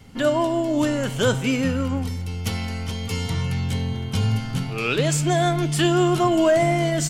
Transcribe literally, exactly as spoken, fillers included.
Door with a view, listening to the waves